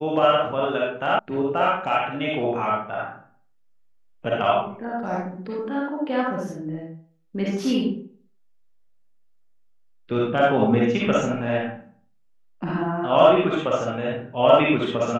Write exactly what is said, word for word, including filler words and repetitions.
दो बार फल लगता, तोता काटने को भागता। बताओ। तोता काट तोता को क्या पसंद है? मिर्ची। तोता को मिर्ची पसंद है। हाँ। और भी कुछ पसंद है? और भी कुछ पसंद